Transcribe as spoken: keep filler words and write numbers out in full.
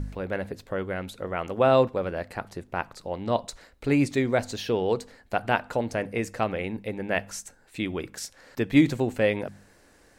employee benefits programs around the world, whether they're captive backed or not, please do rest assured that that content is coming in the next few weeks. The beautiful thing